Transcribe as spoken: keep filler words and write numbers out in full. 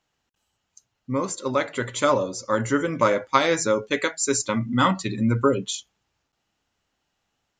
Most electric cellos are driven by a piezo pickup system mounted in the bridge.